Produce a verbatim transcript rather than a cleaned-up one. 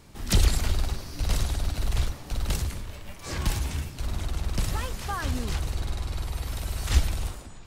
Right by you.